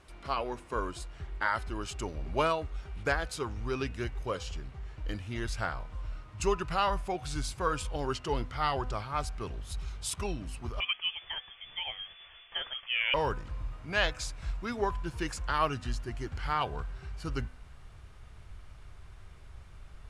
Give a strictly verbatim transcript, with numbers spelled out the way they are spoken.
power first after a storm? Well, that's a really good question, and here's how. Georgia Power focuses first on restoring power to hospitals, schools with priority. Next, we work to fix outages that get power to the